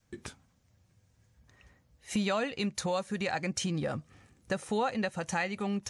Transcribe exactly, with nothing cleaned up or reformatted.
Fillol im Tor für die Argentinier. Davor in der Verteidigung